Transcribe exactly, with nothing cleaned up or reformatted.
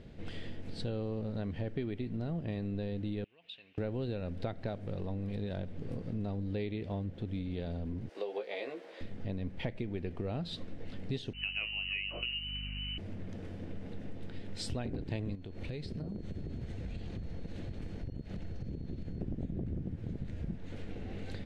So I'm happy with it now, and uh, the uh, rocks and gravels that I've dug up along it, I've now laid it onto the um, lower end and then pack it with the grass. This will slide the tank into place now.